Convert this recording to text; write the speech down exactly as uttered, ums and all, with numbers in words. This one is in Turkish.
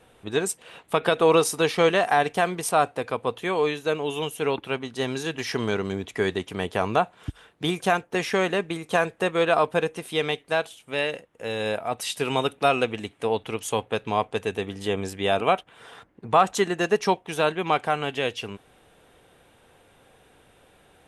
biliriz. Fakat orası da şöyle erken bir saatte kapatıyor. O yüzden uzun süre oturabileceğimizi düşünmüyorum Ümitköy'deki mekanda. Bilkent'te şöyle, Bilkent'te böyle aperatif yemekler ve e, atıştırmalıklarla birlikte oturup sohbet muhabbet edebileceğimiz bir yer var. Bahçeli'de de çok güzel bir makarnacı açılmış.